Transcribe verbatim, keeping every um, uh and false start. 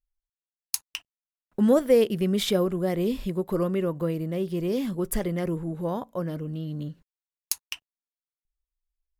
Umuthi ithimi cia urugari igukorwo mirongo iri na igiri gutari na ruhuho ona runini.